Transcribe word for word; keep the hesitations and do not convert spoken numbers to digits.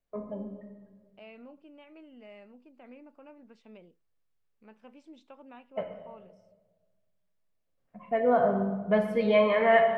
شكراً. آه، ممكن نعمل آه، ممكن تعملي مكرونه بالبشاميل. ما تخافيش، مش تاخد معاكي وقت خالص. حلوة قوي، بس يعني انا